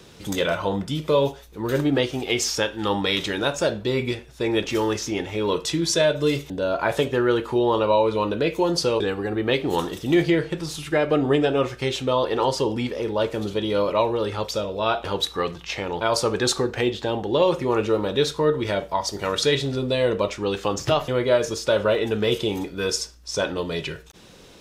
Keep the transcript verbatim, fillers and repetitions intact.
you can get at Home Depot, and we're going to be making a Sentinel Major, and that's that big thing that you only see in Halo two, sadly. And uh, I think they're really cool, and I've always wanted to make one, so today we're going to be making one. If you're new here, hit the subscribe button, ring that notification bell, and also leave a like on this video. It all really helps out a lot. It helps grow the channel. I also have a Discord page down below if you want to join my Discord. We have awesome conversations in there and a bunch of really fun stuff. Anyway guys, let's dive right into making this Sentinel Major.